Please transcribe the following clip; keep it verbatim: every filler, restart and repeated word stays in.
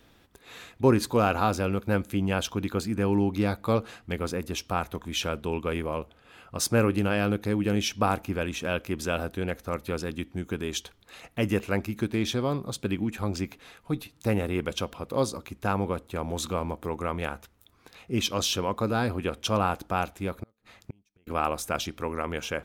Boris Kollár házelnök nem finnyáskodik az ideológiákkal, meg az egyes pártok viselt dolgaival. A Smerodina elnöke ugyanis bárkivel is elképzelhetőnek tartja az együttműködést. Egyetlen kikötése van, az pedig úgy hangzik, hogy tenyerébe csaphat az, aki támogatja a mozgalma programját. És az sem akadály, hogy a családpártiaknak nincs még választási programja se.